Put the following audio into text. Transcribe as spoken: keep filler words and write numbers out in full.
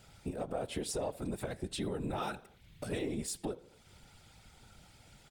about yourself and the fact that you are not a split